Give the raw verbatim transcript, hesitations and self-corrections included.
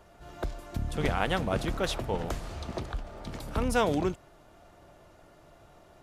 저게 안약 맞을까 싶어. 항상 오른